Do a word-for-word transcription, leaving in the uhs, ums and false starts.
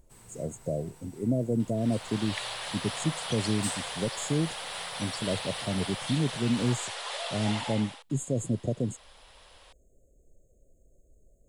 Aufbau. Und immer wenn da natürlich die Bezugsperson sich wechselt und vielleicht auch keine Routine drin ist, ähm, dann ist das eine potenzielle